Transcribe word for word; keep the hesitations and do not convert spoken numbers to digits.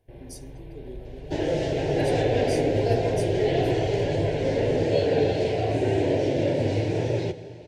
consentito di lavorare